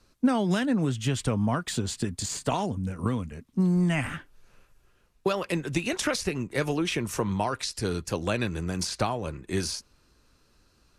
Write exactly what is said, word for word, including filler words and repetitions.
No, Lenin was just a Marxist. It's Stalin that ruined it. Nah. Well, and the interesting evolution from Marx to, to Lenin and then Stalin is